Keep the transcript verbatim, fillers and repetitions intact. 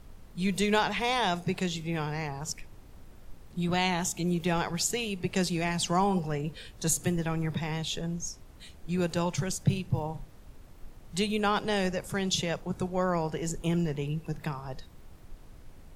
You do not have because you do not ask. You ask and you do not receive because you ask wrongly to spend it on your passions. You adulterous people, do you not know that friendship with the world is enmity with God?